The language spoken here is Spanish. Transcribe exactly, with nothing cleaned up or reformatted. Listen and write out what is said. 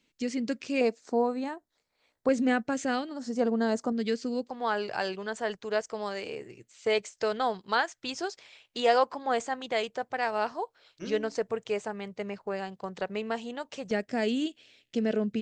Yo siento que fobia, pues me ha pasado, no sé si alguna vez cuando yo subo como al- a algunas alturas como de, de sexto, no, más pisos y hago como esa miradita para abajo, yo no Mm. sé por qué esa mente me juega en contra. Me imagino que ya caí, que me rompí